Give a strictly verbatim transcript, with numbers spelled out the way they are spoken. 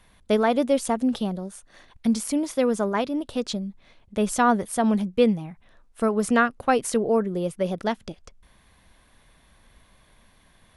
They lighted their seven candles, and as soon as there was a light in the kitchen, they saw that someone had been there, for it was not quite so orderly as they had left it.